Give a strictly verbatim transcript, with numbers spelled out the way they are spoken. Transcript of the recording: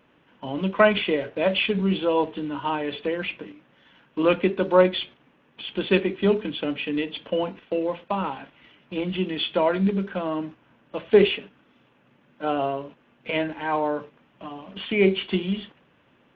on the crankshaft. That should result in the highest airspeed. Look at the brake-specific fuel consumption. It's zero point four five. Engine is starting to become efficient. Uh, and our uh, C H Ts